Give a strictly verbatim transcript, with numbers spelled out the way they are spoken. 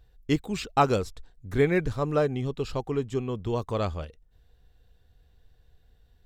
একুশ August grenade হামলায় নিহত সকলের জন্য দোয়া করা হয়